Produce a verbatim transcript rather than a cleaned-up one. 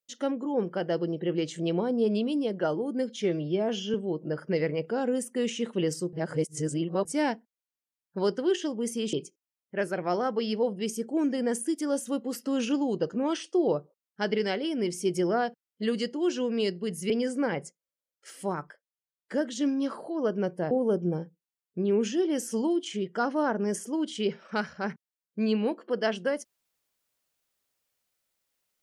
слишком громко, дабы не привлечь внимание не менее голодных, чем я, животных, наверняка рыскающих в лесу хотя вот вышел бы сечь, разорвала бы его в две секунды и насытила свой пустой желудок. Ну а что? Адреналин и все дела. Люди тоже умеют быть звери знать. Фак. Как же мне холодно-то. Холодно. Неужели случай, коварный случай, ха-ха, не мог подождать?